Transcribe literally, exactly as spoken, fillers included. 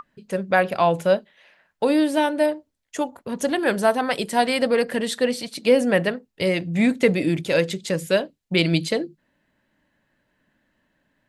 gittim. Belki altı. O yüzden de çok hatırlamıyorum. Zaten ben İtalya'yı da böyle karış karış hiç gezmedim. Ee, büyük de bir ülke açıkçası benim için.